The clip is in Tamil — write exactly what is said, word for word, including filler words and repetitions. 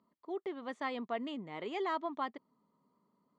கூட்டு விவசாயம் பண்ணி நிறைய லாபம் பார்த்து